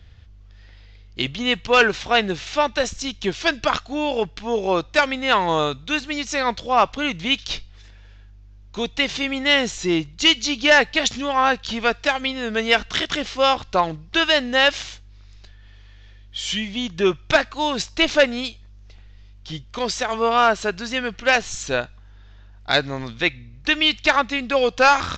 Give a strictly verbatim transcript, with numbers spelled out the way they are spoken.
Et Binépol fera une fantastique fin de parcours pour terminer en douze minutes cinquante-trois après Ludwig. Côté féminin, c'est Djejiga Kashnura qui va terminer de manière très très forte en deux vingt-neuf. Suivi de Paco Stéphanie qui conservera sa deuxième place avec deux minutes quarante et une de retard.